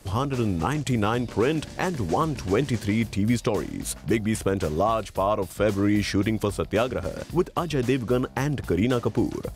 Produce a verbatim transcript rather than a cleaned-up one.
one hundred ninety-nine print and one hundred twenty-three T V stories. Big B spent a large part of February shooting for Satyagraha with Ajay Devgan and Kareena Kapoor.